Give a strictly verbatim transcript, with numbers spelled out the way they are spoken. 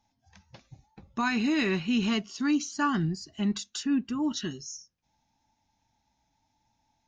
By her he had three sons and two daughters.